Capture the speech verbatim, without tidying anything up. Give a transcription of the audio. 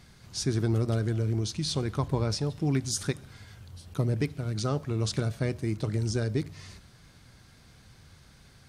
Ces événements-là dans la ville de Rimouski, ce sont les corporations pour les districts. Comme à Bic, par exemple, lorsque la fête est organisée à Bic,